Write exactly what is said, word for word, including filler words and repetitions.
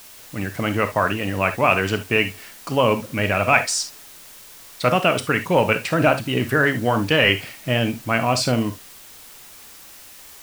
when you're coming to a party and you're like, wow, there's a big globe made out of ice. So I thought that was pretty cool, but it turned out to be a very warm day, and my awesome